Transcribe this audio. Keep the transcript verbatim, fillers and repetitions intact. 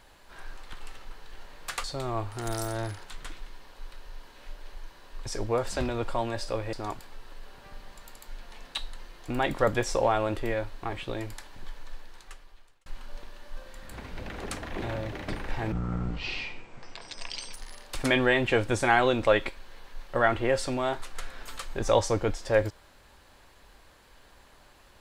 So, uh, is it worth sending the colonist over here? It's not. I might grab this little island here, actually. Uh, depends. If I'm in range of, there's an island like around here somewhere. It's also good to take.